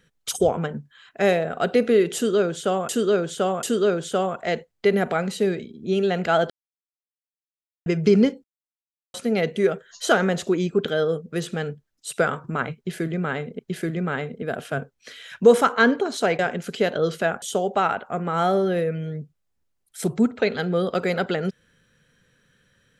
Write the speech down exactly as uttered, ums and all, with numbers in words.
tror man. Øh, og det betyder jo så, betyder jo så, betyder jo så, at den her branche i en eller anden grad vil vinde af dyr, så er man sgu ego-drevet, hvis man spørger mig, ifølge mig, ifølge mig i hvert fald. Hvorfor andre så ikke er en forkert adfærd, sårbart og meget øhm, forbudt på en eller anden måde, at gå ind og blande